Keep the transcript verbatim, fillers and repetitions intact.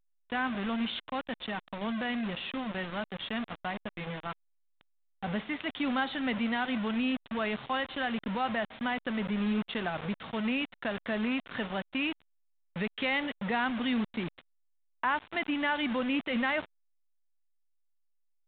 ולא נשקוט עד שהאחרון בהם ישוב בעזרת השם הביתה במהרה. הבסיס לקיומה של מדינה ריבונית הוא היכולת שלה לקבוע בעצמה את המדיניות שלה, ביטחונית, כלכלית, חברתית וכן גם בריאותית. אף מדינה ריבונית אינה יכולה